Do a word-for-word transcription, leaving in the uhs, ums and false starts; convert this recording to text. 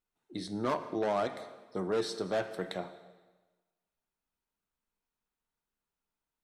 is not like the rest of Africa.